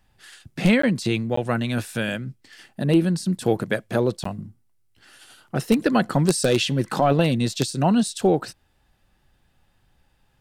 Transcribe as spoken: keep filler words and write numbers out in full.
parenting while running a firm, and even some talk about Peloton. I think that my conversation with Kylene is just an honest talk